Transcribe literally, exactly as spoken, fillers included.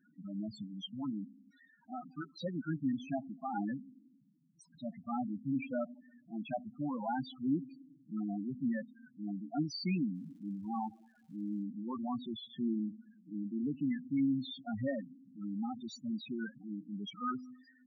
our message this morning. Uh, Second Corinthians chapter five. Chapter five, we finished up on chapter four last week, uh, looking at uh, the unseen and how uh, the Lord wants us to uh, be looking at things ahead, uh, not just things here in, in this earth.